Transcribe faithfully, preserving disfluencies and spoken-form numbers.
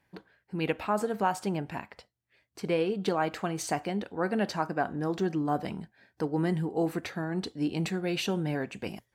who made a positive, lasting impact. Today, July twenty-second, we're going to talk about Mildred Loving, the woman who overturned the interracial marriage ban.